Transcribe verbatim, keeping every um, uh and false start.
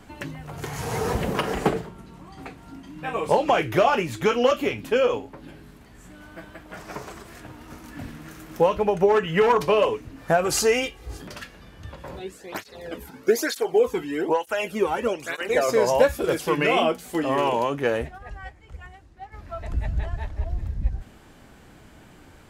Hello, oh my God, he's good looking too. Welcome aboard your boat. Have a seat. This is for both of you. Well, thank you. I don't drink this alcohol. This is definitely That's for me. Not for you. Oh, okay.